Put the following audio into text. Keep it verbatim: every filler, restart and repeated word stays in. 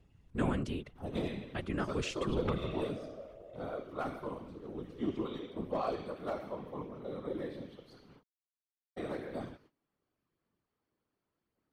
No, indeed. I do not wish to avoid them. Uh, platforms which usually provide a platform for uh, relationships. Like that.